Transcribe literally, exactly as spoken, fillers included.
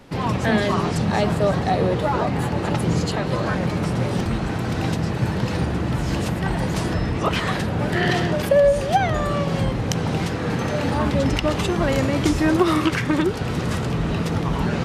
And I thought I would vlog for this channel. So yeah! I'm going to vlog Julia making through a vlog.